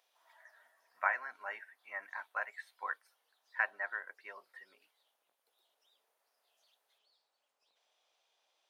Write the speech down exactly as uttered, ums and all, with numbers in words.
Violent life and athletic sports had never appealed to me.